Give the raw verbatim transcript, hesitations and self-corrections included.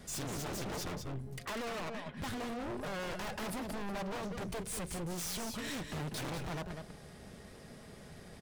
C'est ça, ça. Alors, parlez-nous, euh, avant qu'on aborde peut-être cette édition euh, qui n'est pas la